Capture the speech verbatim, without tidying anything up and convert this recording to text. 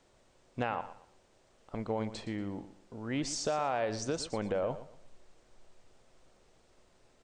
Now, I'm going to resize this window